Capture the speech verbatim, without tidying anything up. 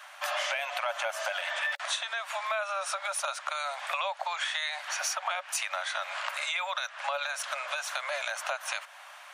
pentru această lege. Cine fumează să găsească locul și să se mai abțină așa. E urât, mai ales când vezi femeile în stație